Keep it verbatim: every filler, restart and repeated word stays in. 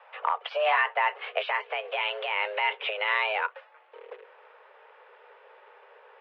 A pszichiátert, és ezt egy gyenge ember csinálja.